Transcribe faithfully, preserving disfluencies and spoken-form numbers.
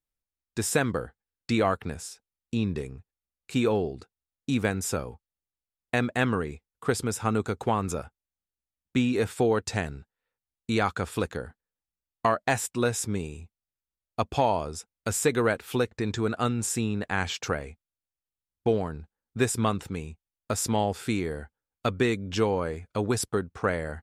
December, Diarkness, Eending, Ki Old, Even So. M. Emery, Christmas Hanukkah Kwanzaa. B. E four ten, Iaka Flicker. Are Estless Me. A pause, a cigarette flicked into an unseen ashtray. Born, this month me, a small fear, a big joy, a whispered prayer.